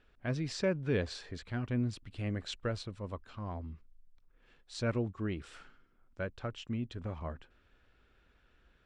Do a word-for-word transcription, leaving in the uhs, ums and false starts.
As he said this, his countenance became expressive of a calm, settled grief that touched me to the heart.